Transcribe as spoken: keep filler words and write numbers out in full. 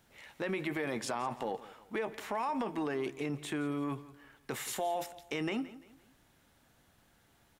Let me give you an example. We are probably into the fourth inning